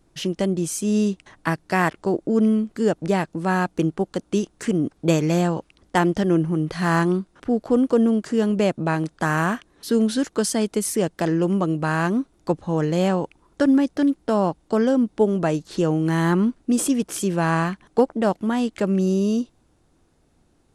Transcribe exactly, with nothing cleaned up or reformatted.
วอชิงตัน ดี ซี อากาศก็อุ่นเกือบอยากว่าเป็นปกติขึ้นแด่แล้วตามถนนหนทางผู้คนก็นุ่งเครื่องแบบบางตาสูงสุดก็ใส่แต่เสื้อกันลมบางๆก็พอแล้วต้นไม้ต้นตอกก็เริ่มปงใบเขียวงามมีชีวิตชีวากกดอกไม้ก็มี